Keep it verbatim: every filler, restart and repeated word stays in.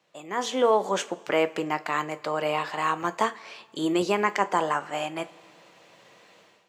Ένας λόγος που πρέπει να κάνετε ωραία γράμματα είναι για να καταλαβαίνετε